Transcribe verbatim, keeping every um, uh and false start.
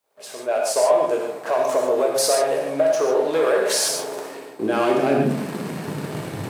From that song that come from the website Metro Lyrics. Now, I'm